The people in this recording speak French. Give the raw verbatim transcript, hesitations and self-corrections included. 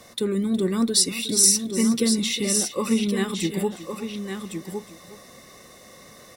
porte le nom de l'un de ses fils, Penka Mechiel, originaire du groupe.